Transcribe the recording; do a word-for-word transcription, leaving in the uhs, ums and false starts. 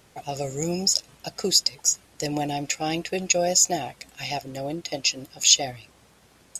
of a room's acoustics, then when I'm trying to enjoy a snack, I have no intention of sharing.